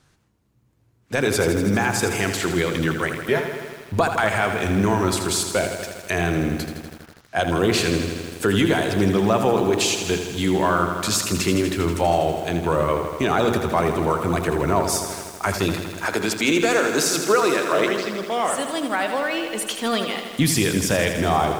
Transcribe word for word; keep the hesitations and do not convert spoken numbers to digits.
That is a massive hamster wheel in your brain. Yeah. But I have enormous respect and admiration for you guys. I mean, the level at which that you are just continuing to evolve and grow. You know, I look at the body of the work and like everyone else, I think, how could this be any better? This is brilliant, right? Raising the bar. Sibling rivalry is killing it. You see it and say, no, I,